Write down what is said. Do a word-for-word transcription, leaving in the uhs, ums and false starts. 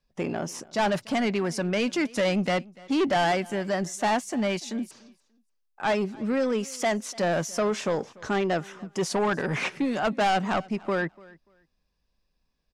Latinos. John F. Kennedy was a major thing that he died in an assassination. I really sensed a social kind of disorder about how people were